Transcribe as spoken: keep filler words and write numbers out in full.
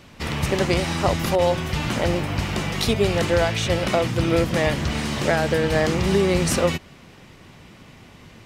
It's going to be helpful in keeping the direction of the movement rather than leaning so